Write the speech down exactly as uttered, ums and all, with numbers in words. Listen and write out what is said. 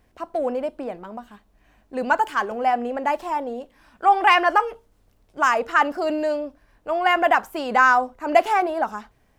ผ้าปูนี่ได้เปลี่ยนบ้างปะคะหรือมาตรฐานโรงแรมนี้มันได้แค่นี้โรงแรมเราต้องหลายพันคืนนึงโรงแรมระดับสี่ดาวทำได้แค่นี้เหรอคะ